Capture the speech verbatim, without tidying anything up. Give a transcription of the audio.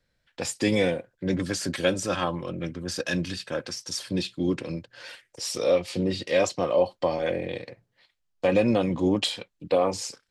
dass Dinge 'ne gewisse Grenze haben und 'ne gewisse Endlichkeit. Das das finde ich gut und das, äh, finde ich erst mal auch bei bei Ländern gut, dass